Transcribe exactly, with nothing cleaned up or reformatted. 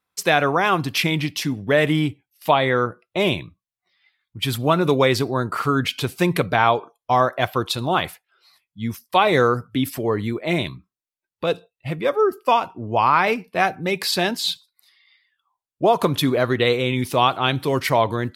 that around to change it to ready, fire, aim, which is one of the ways that we're encouraged to think about our efforts in life. You fire before you aim. But have you ever thought why that makes sense? Welcome to Everyday A New Thought. I'm Thor Chalgren.